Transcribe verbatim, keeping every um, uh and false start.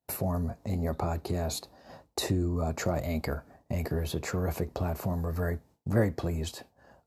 platform in your podcast to uh, try Anchor. Anchor is a terrific platform. We're very, very pleased